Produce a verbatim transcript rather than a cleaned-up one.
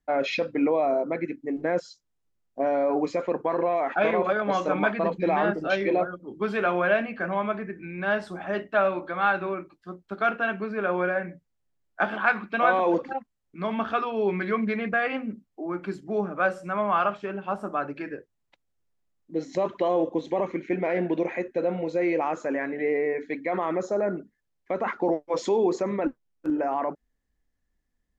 الشاب اللي هو ماجد ابن الناس. آه، وسافر بره ايوه احترف، ايوه، ما هو بس كان لما ماجد احترف ابن طلع عنده الناس. ايوه مشكله. ايوه، الجزء الاولاني كان هو ماجد ابن الناس وحته والجماعه دول، كنت افتكرت انا الجزء الاولاني. اخر حاجه كنت انا واقف اه وت- عليها ان هم خدوا مليون جنيه باين وكسبوها، بس انما ما اعرفش ايه اللي حصل بعد كده. بالظبط. اه وكزبره في الفيلم قايم بدور حته دمه زي العسل يعني. في الجامعه مثلا فتح كرواسون وسمى العربيه